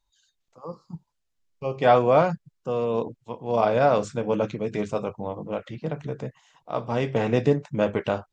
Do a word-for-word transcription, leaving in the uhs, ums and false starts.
तो तो क्या हुआ? तो वो वो आया, उसने बोला कि भाई तेरे साथ रखूंगा। मैं बोला ठीक है रख लेते हैं। अब भाई पहले दिन मैं पिटा,